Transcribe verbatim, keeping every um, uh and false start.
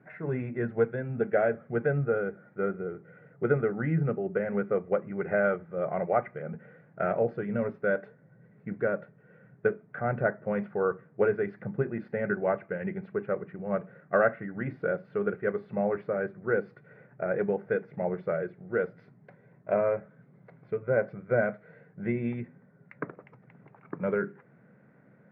actually is within the guide, within the, the, the within the reasonable bandwidth of what you would have uh, on a watch band. Uh, also, you notice that you've got the contact points for what is a completely standard watch band, you can switch out what you want, are actually recessed so that if you have a smaller sized wrist, uh, it will fit smaller sized wrists. Uh, so that's that. The another